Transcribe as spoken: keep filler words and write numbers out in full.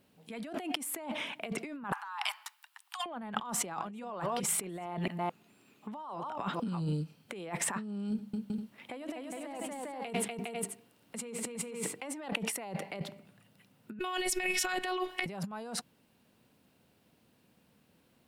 Ja jotenkin se, että ymmärtää, että tollainen asia on jollekin silleen valtava, mm. tiedäksä? Mm. Ja jotenkin se, että et, et, et, siis, siis, siis esimerkiksi se, että et, mä oon esimerkiksi ajatellut, että jos mä oon joskus